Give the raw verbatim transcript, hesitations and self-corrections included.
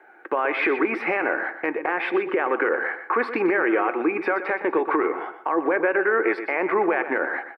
By Cherise Hanner and Ashley Gallagher. Christy Marriott leads our technical crew. Our web editor is Andrew Wagner.